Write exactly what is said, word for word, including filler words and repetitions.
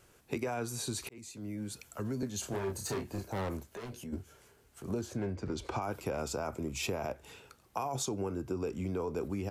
Hey guys, this is Casey Muse. I really just wanted to take this time to thank you for listening to this podcast, Avenue Chat. I also wanted to let you know that we have